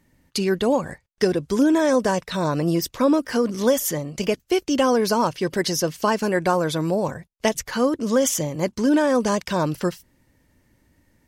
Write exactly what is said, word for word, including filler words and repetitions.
to your door. Go to Blue Nile dot com and use promo code LISTEN to get fifty dollars off your purchase of five hundred dollars or more. That's code LISTEN at Blue Nile dot com for...